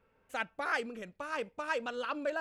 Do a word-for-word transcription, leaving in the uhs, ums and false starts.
สัตว์ป้ายมึงเห็นป้ายป้ายมันล้ำไหมล่ะ